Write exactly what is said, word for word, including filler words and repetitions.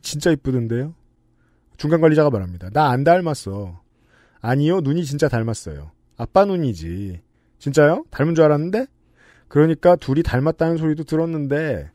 진짜 이쁘던데요? 중간관리자가 말합니다. 나 안 닮았어. 아니요, 눈이 진짜 닮았어요. 아빠 눈이지. 진짜요? 닮은 줄 알았는데? 그러니까 둘이 닮았다는 소리도 들었는데